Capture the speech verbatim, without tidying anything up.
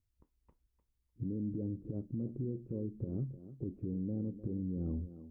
Min dyang cak matye coltar ocung neno tung nyao.